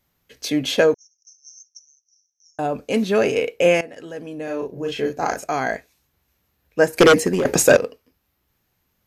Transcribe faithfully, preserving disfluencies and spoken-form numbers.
to choke. Um, enjoy it and let me know what your thoughts are. Let's get into the episode.